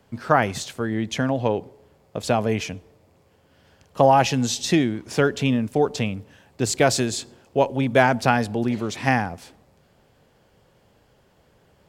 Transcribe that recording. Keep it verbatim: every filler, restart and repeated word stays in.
in Christ for your eternal hope of salvation. Colossians two, thirteen and fourteen discusses what we baptized believers have.